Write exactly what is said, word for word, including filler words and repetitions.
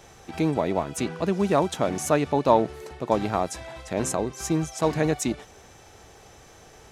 經緯環節，我哋會有詳細報導。不過以下請首先收聽一節。